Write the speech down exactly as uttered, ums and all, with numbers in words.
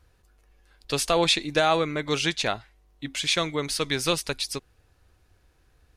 To stało się ideałem mego życia i przysiągłem sobie zostać co